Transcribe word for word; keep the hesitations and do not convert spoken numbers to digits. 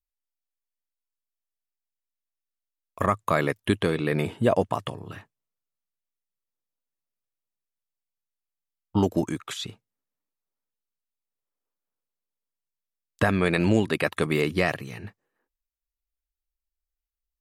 Rakkaille tytöilleni ja opatolle. Luku yksi. Tämmöinen multikätkö vie järjen.